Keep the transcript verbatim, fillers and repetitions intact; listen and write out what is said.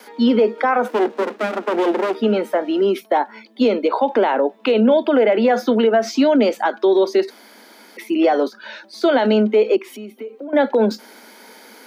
y de cárcel por parte del régimen sandinista, quien dejó claro que no toleraría sublevaciones a todos estos exiliados. Solamente existe una constitución